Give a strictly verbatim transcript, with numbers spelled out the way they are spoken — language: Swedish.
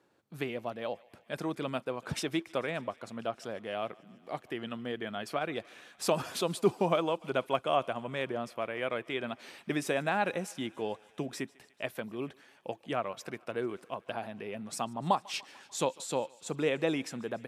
vevade upp. Jag tror till och med att det var kanske Viktor Enbacka som i dagsläget är aktiv inom medierna i Sverige som, som stod och höll upp det där plakatet. Han var medieansvarig i Jaro i tiderna. Det vill säga när S J K tog sitt F M-guld och Jaro strittade ut, allt det här hände i en och samma match, så, så, så blev det liksom det där